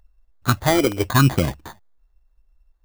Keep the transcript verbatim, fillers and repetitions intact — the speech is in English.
A part of the contract.